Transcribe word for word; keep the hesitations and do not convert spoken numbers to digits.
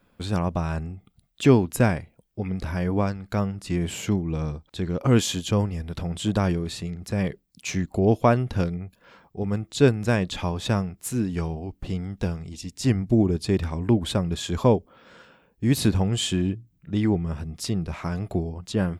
我是小老板。就在我们台湾刚结束了这个二十周年的同志大游行，在举国欢腾，我们正在朝向自由、平等以及进步的这条路上的时候，与此同时，离我们很近的韩国竟然